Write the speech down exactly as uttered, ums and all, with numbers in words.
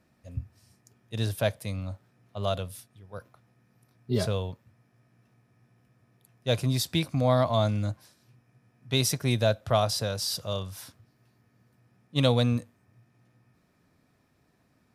and it is affecting a lot of your work. Yeah. So, yeah, can you speak more on basically that process of, you know, when